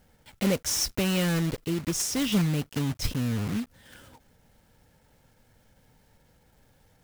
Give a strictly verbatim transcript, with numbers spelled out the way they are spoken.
and expand a decision-making team